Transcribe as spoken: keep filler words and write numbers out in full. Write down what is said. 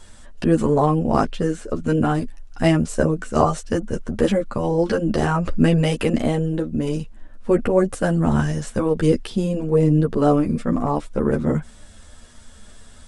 Through the long watches of the night, I am so exhausted that the bitter cold and damp may make an end of me, for toward sunrise there will be a keen wind blowing from off the river.